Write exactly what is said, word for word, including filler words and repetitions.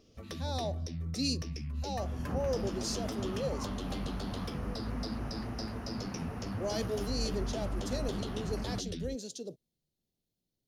how deep, how horrible the suffering is. Where I believe in chapter ten of Hebrews, it actually brings us to the